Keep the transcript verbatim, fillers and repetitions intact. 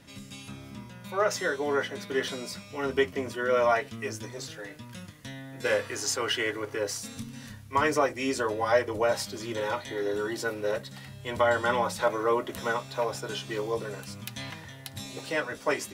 For us here at Gold Rush Expeditions, one of the big things we really like is the history that is associated with this. Mines like these are why the West is even out here. They're the reason that environmentalists have a road to come out and tell us that it should be a wilderness. You can't replace